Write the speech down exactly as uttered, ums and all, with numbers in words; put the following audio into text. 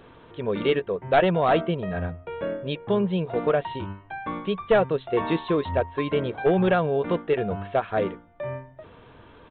機も入れると誰も相手にならん。日本人誇らしい。ピッチャーとしてじゅっしょうしたついでにホームラン王を取ってるの草生える。